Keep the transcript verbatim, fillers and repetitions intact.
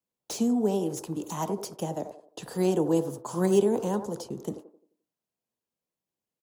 Two waves can be added together to create a wave of greater amplitude than